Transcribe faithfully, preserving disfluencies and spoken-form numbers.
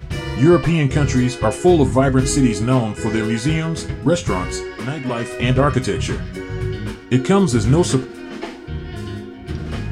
European countries are full of vibrant cities known for their museums, restaurants, nightlife, and architecture. It comes as no surprise